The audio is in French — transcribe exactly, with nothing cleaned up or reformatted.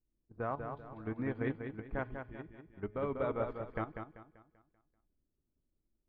Ces arbres sont le néré, le karité, le baobab africain,